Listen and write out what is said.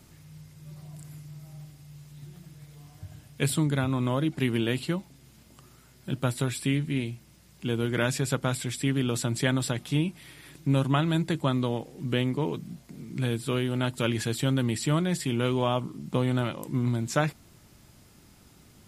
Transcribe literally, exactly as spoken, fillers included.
Es un gran honor y privilegio. El Pastor Steve, y le doy gracias a Pastor Steve y los ancianos aquí. Normalmente cuando vengo les doy una actualización de misiones y luego doy una, un mensaje.